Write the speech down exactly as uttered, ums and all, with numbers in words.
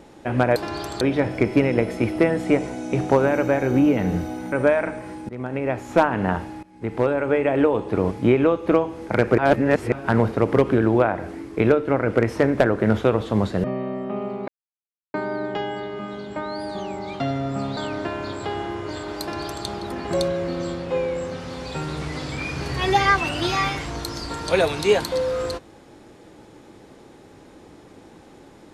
Las maravillas que tiene la existencia es poder ver bien, ver de manera sana, de poder ver al otro, y el otro representa a nuestro propio lugar, el otro representa lo que nosotros somos en la Hola, buen día. Hola, buen día.